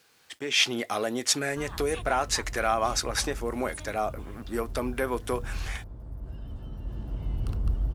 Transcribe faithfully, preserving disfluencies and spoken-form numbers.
Úspěšný, ale nicméně to je práce, která vás vlastně formuje, která, jo, tam jde o to,